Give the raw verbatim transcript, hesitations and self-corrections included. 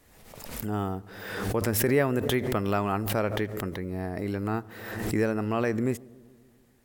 ஒருத்தன் சரியாக வந்து ட்ரீட் பண்ணல, அவங்க அன்ஃபேராக ட்ரீட் பண்ணுறீங்க, இல்லைன்னா இதில் நம்மளால் எதுவுமே